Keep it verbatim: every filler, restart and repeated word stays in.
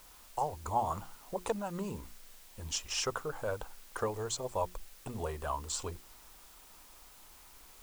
All gone? What can that mean? And she shook her head, curled herself up, and lay down to sleep.